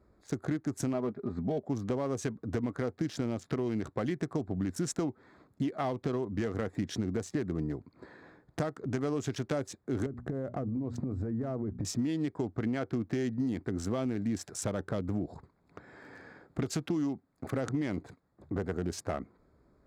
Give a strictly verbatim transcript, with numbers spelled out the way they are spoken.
Це крытыцца нават з боку, здавалася б, дэмакратычна настроеных палітыкаў, публіцыстаў і аўтараў біяграфічных даследаванняў. Так давялося чытаць гэткае адносна заявы пісьменнікаў, прыняты ў тыя дні, так званы ліст сорока двух. Працытую фрагмент гэтага ліста.